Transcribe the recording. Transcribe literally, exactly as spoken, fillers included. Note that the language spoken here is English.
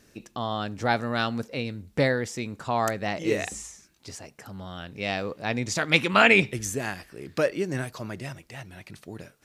on driving around with an embarrassing car that yeah. is just like, come on. Yeah, I need to start making money. Exactly. But yeah, and then I call my dad. I'm like, Dad, man, I can afford a